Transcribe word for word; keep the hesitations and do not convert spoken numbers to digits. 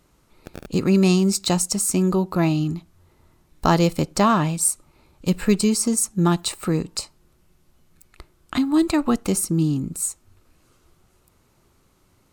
It remains just a single grain, but if it dies, it produces much fruit. I wonder what this means.